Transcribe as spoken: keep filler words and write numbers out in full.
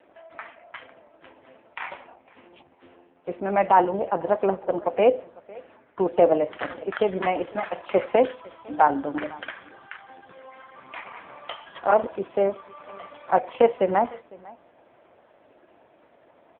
इसमें मैं डालूंगी अदरक लहसुन का पेस्ट टू टेबल स्पून, इसे भी मैं इसमें अच्छे से डाल दूंगी। अब इसे अच्छे से मैं